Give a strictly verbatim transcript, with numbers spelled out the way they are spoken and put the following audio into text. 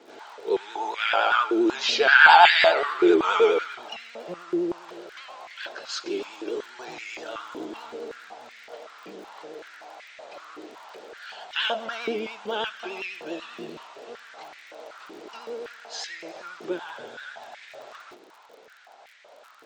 Oh, I wish I had a river I could skate away on. I made my baby say goodbye.